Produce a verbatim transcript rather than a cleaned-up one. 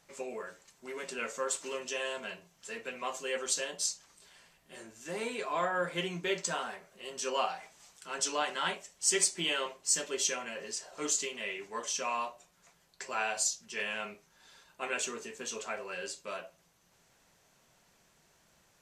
forward. We went to their first Balloon Jam, and they've been monthly ever since. And they are hitting big time in July. On July ninth, six p m, Simply Shona is hosting a workshop, class, jam. I'm not sure what the official title is, but